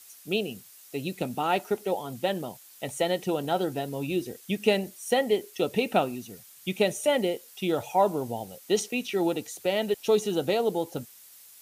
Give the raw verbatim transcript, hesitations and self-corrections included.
meaning that you can buy crypto on Venmo and send it to another Venmo user. You can send it to a PayPal user. You can send it to your hardware wallet. This feature would expand the choices available to